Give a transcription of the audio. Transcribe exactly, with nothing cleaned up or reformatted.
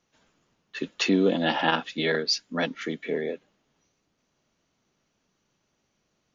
to two and a half years rent-free period.